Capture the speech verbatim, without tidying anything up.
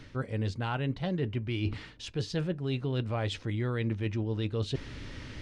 and is not intended to be specific legal advice for your individual legal situation.